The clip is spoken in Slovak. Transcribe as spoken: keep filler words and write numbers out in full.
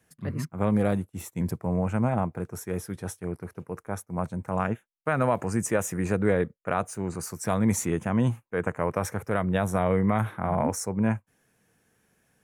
Mm-hmm. A veľmi radi ti s týmto pomôžeme a preto si aj súčasťou tohto podcastu Magenta Live. Tvoja nová pozícia si vyžaduje aj prácu so sociálnymi sieťami. To je taká otázka, ktorá mňa zaujíma a osobne.